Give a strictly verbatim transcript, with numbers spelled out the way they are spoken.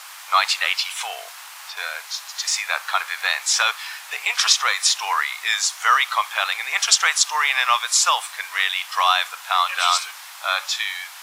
nineteen eighty-four to, to see that kind of event. So the interest rate story is very compelling, and the interest rate story in and of itself can really drive the pound down uh, to